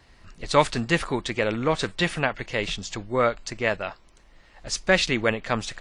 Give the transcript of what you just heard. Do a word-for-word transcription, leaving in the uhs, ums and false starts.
It's often difficult to get a lot of different applications to work together, especially when it comes to